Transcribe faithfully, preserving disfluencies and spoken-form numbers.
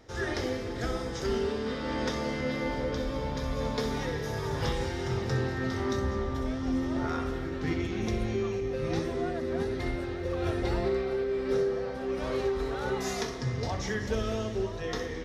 Double dare.